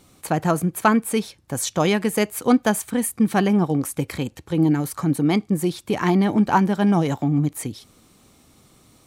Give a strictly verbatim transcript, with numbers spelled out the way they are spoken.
zweitausendzwanzig, das Steuergesetz und das Fristenverlängerungsdekret bringen aus Konsumentensicht die eine und andere Neuerung mit sich.